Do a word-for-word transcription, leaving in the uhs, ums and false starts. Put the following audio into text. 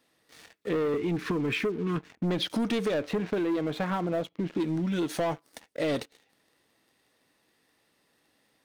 øh, informationer. Men skulle det være tilfældet, jamen så har man også pludselig en mulighed for at